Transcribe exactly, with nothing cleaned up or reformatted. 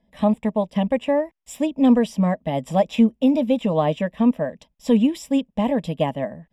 Comfortable temperature? Sleep Number smart beds let you individualize your comfort, so you sleep better together.